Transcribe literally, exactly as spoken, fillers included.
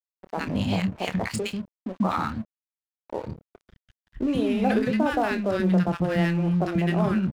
niin herkästi mukaan. Niin, no ylipäätään toimintatapojen muuttaminen on